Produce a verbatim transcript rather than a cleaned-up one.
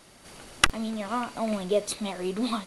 I mean, you're not only gets married once.